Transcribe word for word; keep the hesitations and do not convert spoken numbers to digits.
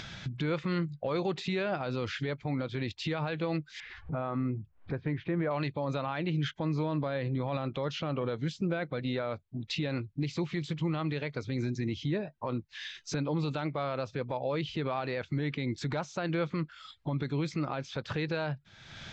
dürfen. Eurotier, also Schwerpunkt natürlich Tierhaltung. Ähm, Deswegen stehen wir auch nicht bei unseren eigentlichen Sponsoren bei New Holland Deutschland oder Wüstenberg, weil die ja mit Tieren nicht so viel zu tun haben direkt. Deswegen sind sie nicht hier und sind umso dankbarer, dass wir bei euch hier bei A D F Milking zu Gast sein dürfen und begrüßen als Vertreter